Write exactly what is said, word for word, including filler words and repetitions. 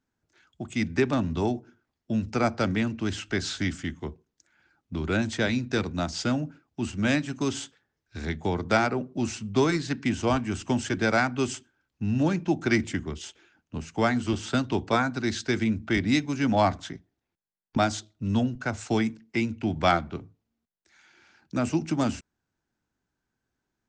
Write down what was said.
o que demandou um tratamento específico. Durante a internação, os médicos recordaram os dois episódios considerados muito críticos, nos quais o Santo Padre esteve em perigo de morte, mas nunca foi entubado. Nas últimas